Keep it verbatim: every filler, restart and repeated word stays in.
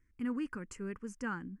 In a week or two it was done.